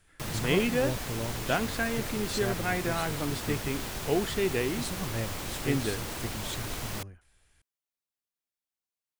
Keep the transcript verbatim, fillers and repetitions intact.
Mede dankzij een financiële bijdrage van de stichting O C D in de